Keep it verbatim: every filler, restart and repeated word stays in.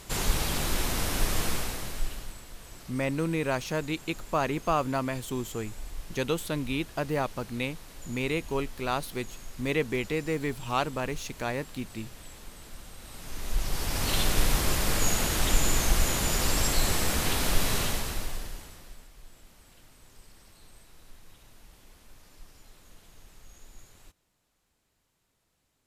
ਮੈਨੂੰ ਨਿਰਾਸ਼ਾ ਦੀ ਇੱਕ ਭਾਰੀ ਭਾਵਨਾ ਮਹਿਸੂਸ ਹੋਈ ਜਦੋਂ ਸੰਗੀਤ ਅਧਿਆਪਕ ਨੇ ਮੇਰੇ ਕੋਲ ਕਲਾਸ ਵਿੱਚ ਮੇਰੇ ਬੇਟੇ ਦੇ ਵਿਵਹਾਰ ਬਾਰੇ ਸ਼ਿਕਾਇਤ ਕੀਤੀ।